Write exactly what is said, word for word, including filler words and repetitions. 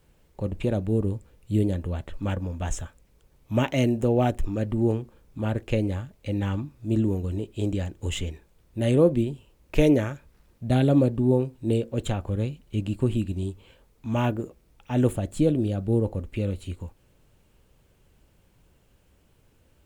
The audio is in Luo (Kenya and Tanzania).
kod piero aboro yo nyandwat mar Mombasa. Ma en dho wath maduong' mar Kenya e nam miluongo ni Indian Ocean. Nairobi, Kenya, dala maduong' ne ochakore e giko higni mag aluf achiel mia aboro kod piero ochiko.